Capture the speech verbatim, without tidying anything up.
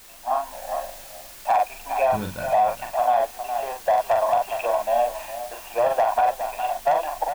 من تبریک میگم در کنار از اینکه در سلامت جامعه بسیار زحمت میکشن، ولی خب